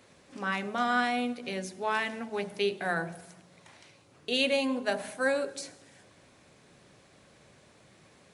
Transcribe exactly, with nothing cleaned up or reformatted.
My mind is one with the earth, eating the fruit